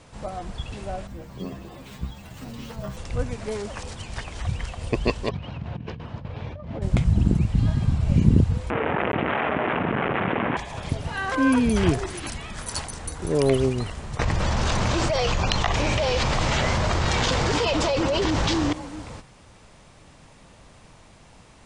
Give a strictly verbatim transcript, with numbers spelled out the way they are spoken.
Bum, she loves it. Look at Goose. Hey. Oh. He's safe. He's safe. You can't take me.